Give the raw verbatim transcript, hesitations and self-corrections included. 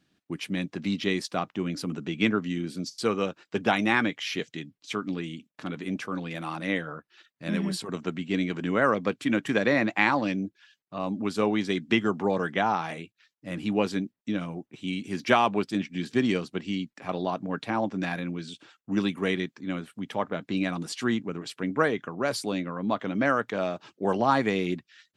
which meant the V Js stopped doing some of the big interviews. And so the the dynamic shifted, certainly kind of internally and on air. And mm-hmm. it was sort of the beginning of a new era. But, you know, to that end, Alan um, was always a bigger, broader guy. And he wasn't, you know, he his job was to introduce videos, but he had a lot more talent than that and was really great at, you know, as we talked about being out on the street, whether it was spring break or wrestling or Amuck in America or Live Aid.